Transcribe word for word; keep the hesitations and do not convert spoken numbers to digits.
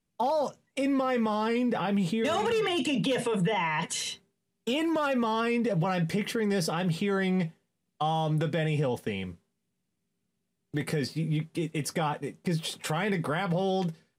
all in my mind, I'm hearing... Nobody make a gif of that. In my mind, when I'm picturing this, I'm hearing um, the Benny Hill theme. Because you, you it, it's got... Because just trying to grab hold